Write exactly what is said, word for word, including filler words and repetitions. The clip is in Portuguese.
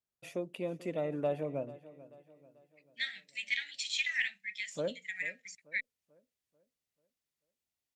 Achou que iam tirar ele da jogada. Não, literalmente tiraram, porque assim, Foi? ele trabalhava pro setor.